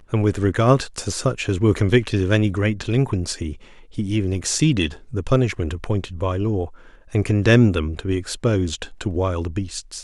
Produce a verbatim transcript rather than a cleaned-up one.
and with regard to such as were convicted of any great delinquency, he even exceeded the punishment appointed by law, and condemned them to be exposed to wild beasts.